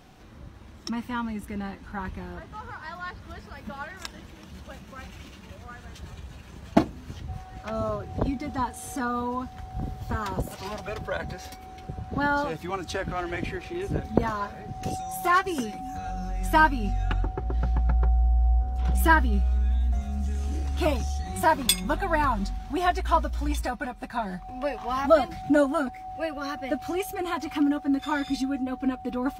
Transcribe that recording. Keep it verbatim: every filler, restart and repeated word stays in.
My family's gonna crack up. I thought her eyelash glitched and I got her, but then she went right to the Oh, you did that so fast. That's a little bit of practice. Well, so if you want to check on her, make sure she is it. Yeah. Savvy. Savvy. Savvy. Okay, Savvy, look around. We had to call the police to open up the car. Wait, what happened? Look, no, look. Wait, what happened? The policeman had to come and open the car because you wouldn't open up the door for